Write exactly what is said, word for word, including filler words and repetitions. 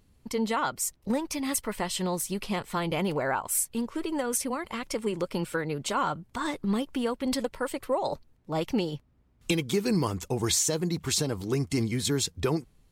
in jobs. LinkedIn has professionals you can't find anywhere else, including those who aren't actively looking for a new job, but might be open to the perfect role, like me. In a given month, over seventy percent of LinkedIn users don't